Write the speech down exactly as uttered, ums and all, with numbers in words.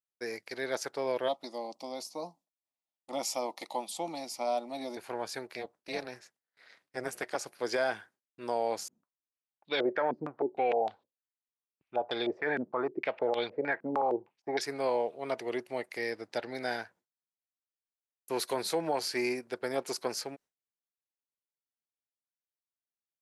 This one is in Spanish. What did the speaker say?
de querer hacer todo rápido, todo esto, gracias a lo que consumes, al medio de información que obtienes. En este caso, pues ya nos evitamos un poco la televisión en política, pero en fin y al cabo sigue siendo un algoritmo que determina tus consumos y dependiendo de tus consumos